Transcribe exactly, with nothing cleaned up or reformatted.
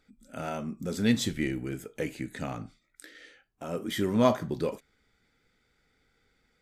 um, there's an interview with A Q Khan, uh, which is a remarkable document.